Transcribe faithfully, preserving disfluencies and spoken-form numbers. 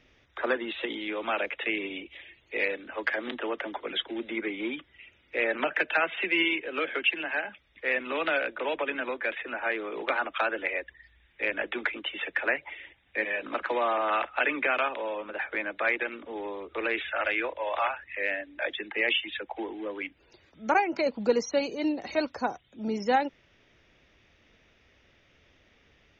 taladiisa iyo maaragtay hogaaminta waddanka la iskugu dhiibayay marka taas sidii loo xoojin lahaa loona globalina loo gaarsiin lahaa oo uga hana qaadi lahayd adduunka intiisa kale marka waa arrin gaar ah oo madaxweyne Biden uu culays saarayo oo ah ajendayaashiisa kuwa ugu waaweyn dareenka ay ku gelisay in xilka miisaan